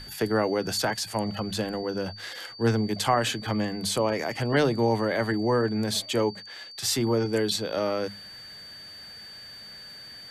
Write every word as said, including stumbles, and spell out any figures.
figure out where the saxophone comes in or where the rhythm guitar should come in. So I, I can really go over every word in this joke to see whether there's uh,